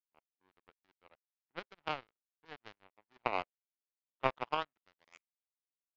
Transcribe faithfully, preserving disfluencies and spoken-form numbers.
Men den här tävlingen som vi har, skaka hand med varandra.